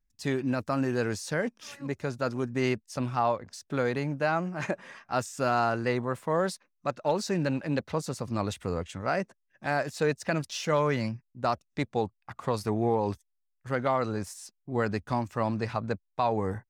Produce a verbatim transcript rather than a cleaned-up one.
to not only the research, because that would be somehow exploiting them as a labor force, but also in the in the process of knowledge production, right? Uh, so it's kind of showing that people across the world, regardless where they come from, they have the power